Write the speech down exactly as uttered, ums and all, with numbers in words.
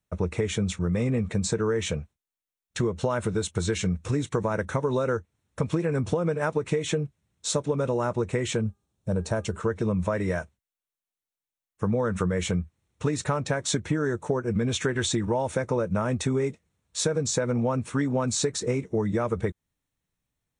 Applications remain in consideration. To apply for this position, please provide a cover letter, complete an employment application, supplemental application, and attach a curriculum vitae. For more information, please contact Superior Court Administrator C. Rolf Eckel at nine two eight, seven seven one, three one six eight or Yavapai.